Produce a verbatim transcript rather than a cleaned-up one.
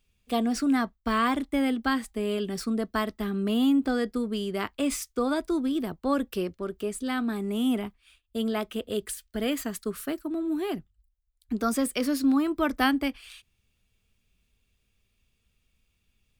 No es una parte del pastel, no es un departamento de tu vida, es toda tu vida. ¿Por qué? Porque es la manera en la que expresas tu fe como mujer. Entonces, eso es muy importante.